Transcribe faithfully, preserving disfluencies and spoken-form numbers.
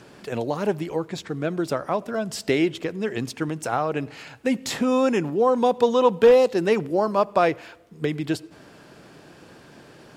And a lot of the orchestra members are out there on stage getting their instruments out, and they tune and warm up a little bit, and they warm up by maybe just